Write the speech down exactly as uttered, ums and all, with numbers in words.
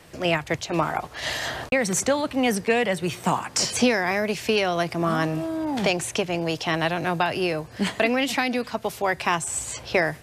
after tomorrow. Is it still looking as good as we thought? It's here. I already feel like I'm on oh. Thanksgiving weekend. I don't know about you, but I'm going to try and do a couple forecasts here.